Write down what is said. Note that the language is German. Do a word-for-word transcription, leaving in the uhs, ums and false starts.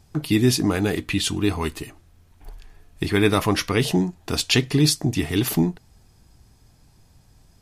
geht es in meiner Episode heute. Ich werde davon sprechen, dass Checklisten dir helfen,